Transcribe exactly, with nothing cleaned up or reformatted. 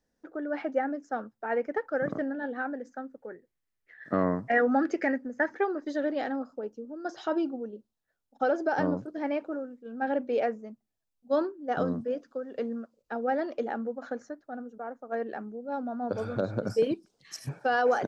كل واحد يعمل صنف. بعد كده قررت ان انا اللي هعمل الصنف كله. اه آه، ومامتي كانت مسافره ومفيش غيري انا واخواتي، وهم اصحابي جولي وخلاص بقى اه المفروض هناكل والمغرب بيأذن. جم لقوا اه البيت كل الم... اولا الانبوبه خلصت وانا مش بعرف اغير الانبوبه، وماما وبابا مش في البيت. فوقتها